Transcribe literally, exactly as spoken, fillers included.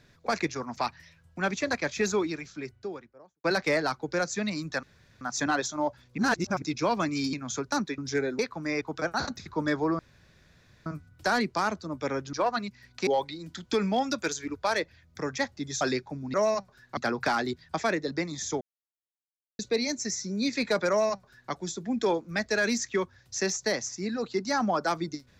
qualche giorno fa. Una vicenda che ha acceso i riflettori però su quella che è la cooperazione internazionale. Sono di tanti giovani, non soltanto in giungere come cooperanti, come volontari, partono per raggiungere giovani che luoghi in tutto il mondo per sviluppare progetti di alle comunità locali, a fare del bene insomma. Esperienze significa però a questo punto mettere a rischio se stessi. Lo chiediamo a Davide